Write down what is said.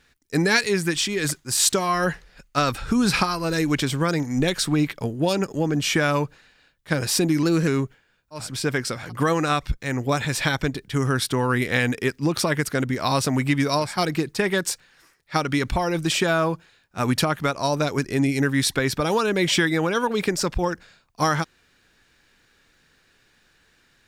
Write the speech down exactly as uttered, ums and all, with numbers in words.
And that is that she is the star of Whose Holiday, which is running next week, a one-woman show, kind of Cindy Lou Who, all specifics of grown up and what has happened to her story. And it looks like it's going to be awesome. We give you all how to get tickets, how to be a part of the show. Uh, we talk about all that within the interview space. But I wanted to make sure, you know, whenever we can support our